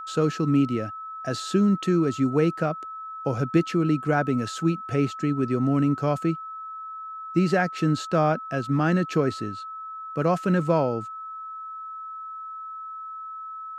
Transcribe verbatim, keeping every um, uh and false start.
social media as soon too as you wake up or habitually grabbing a sweet pastry with your morning coffee? These actions start as minor choices, but often evolve